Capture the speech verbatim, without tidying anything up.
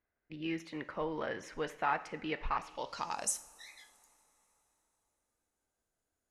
used in colas was thought to be a possible cause.